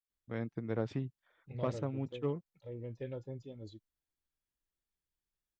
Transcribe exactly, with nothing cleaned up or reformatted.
voy a entender así. No, Pasa realmente, mucho, realmente no te entiendo. Si